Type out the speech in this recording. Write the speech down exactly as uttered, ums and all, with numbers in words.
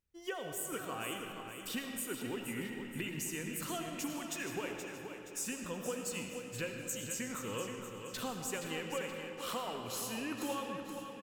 耀四海，天赐国语，领衔餐桌智慧，亲朋欢聚，人际亲和，畅享年味好时光。